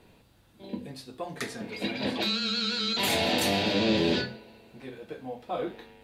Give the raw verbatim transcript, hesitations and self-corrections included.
into the bonkers end of things and give it a bit more poke.